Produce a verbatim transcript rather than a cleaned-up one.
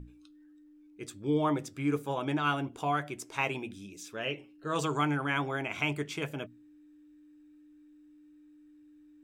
It's warm, it's beautiful. I'm in Island Park, it's Patty McGee's, right? Girls are running around wearing a handkerchief and a